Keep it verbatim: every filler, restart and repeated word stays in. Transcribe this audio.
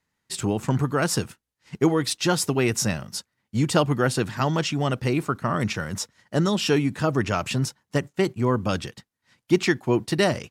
tool from Progressive. It works just the way it sounds. You tell Progressive how much you want to pay for car insurance, and they'll show you coverage options that fit your budget. Get your quote today